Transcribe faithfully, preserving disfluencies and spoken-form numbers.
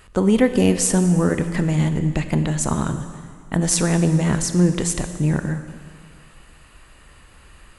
The leader gave some word of command and beckoned us on, and the surrounding mass moved a step nearer.